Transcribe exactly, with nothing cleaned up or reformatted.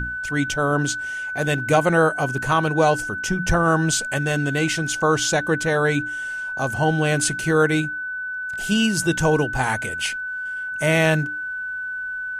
three terms, and then governor of the Commonwealth for two terms, and then the nation's first secretary of Homeland Security. He's the total package. And